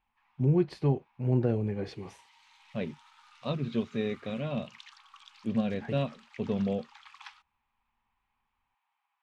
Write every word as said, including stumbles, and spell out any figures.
もう一度問題をお願いします。はい。ある女性から生まれはい。た子供